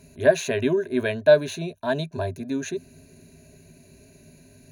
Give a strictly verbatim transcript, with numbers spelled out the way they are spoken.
ह्या शॅड्युल्ड इव्हँटाविशीं आनीक म्हायती दिवशीत?